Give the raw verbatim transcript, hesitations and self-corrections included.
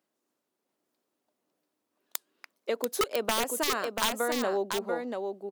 Ekutu ebaasa a aber na wogu hɔ.